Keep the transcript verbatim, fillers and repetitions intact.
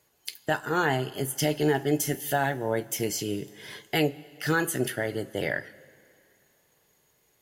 The eye is taken up into thyroid tissue and concentrated there.